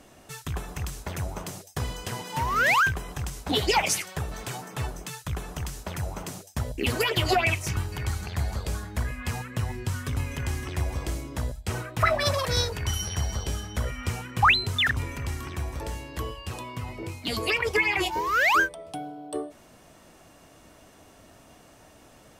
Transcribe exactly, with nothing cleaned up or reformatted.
Yes! You will get it! You really got it!